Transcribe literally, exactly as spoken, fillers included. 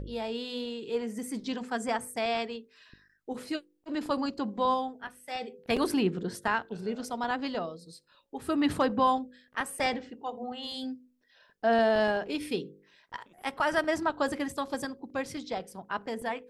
e aí eles decidiram fazer a série. O filme foi muito bom, a série... Tem os livros, tá? Os livros são maravilhosos. O filme foi bom, a série ficou ruim, uh, enfim... É quase a mesma coisa que eles estão fazendo com o Percy Jackson, apesar